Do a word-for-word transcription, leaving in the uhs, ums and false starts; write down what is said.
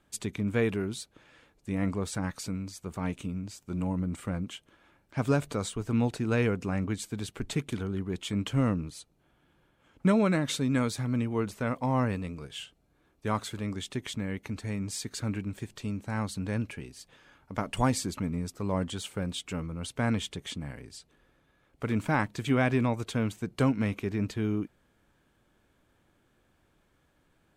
invaders, the Anglo-Saxons, the Vikings, the Norman French, have left us with a multi-layered language that is particularly rich in terms. No one actually knows how many words there are in English. The Oxford English Dictionary contains six hundred fifteen thousand entries, about twice as many as the largest French, German, or Spanish dictionaries. But in fact, if you add in all the terms that don't make it into